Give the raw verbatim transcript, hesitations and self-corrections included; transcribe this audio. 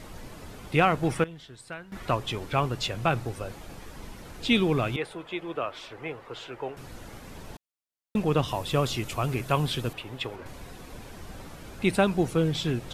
第二部分是三到九章的前半部分，记录了耶稣基督的使命和事工，天国的好消息传给当时的贫穷人。第三部分是